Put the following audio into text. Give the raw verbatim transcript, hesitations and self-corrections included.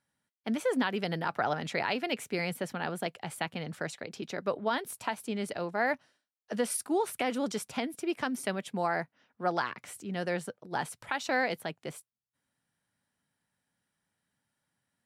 And this is not even in upper elementary. I even experienced this when I was like a second and first grade teacher. But once testing is over, the school schedule just tends to become so much more relaxed. You know, there's less pressure. It's like this